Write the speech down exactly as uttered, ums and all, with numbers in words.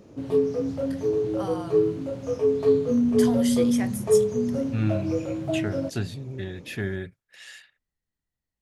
呃，充实一下自己。对，嗯，去自己去